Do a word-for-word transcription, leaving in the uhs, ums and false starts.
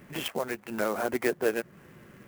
Just wanted to know how to get that in.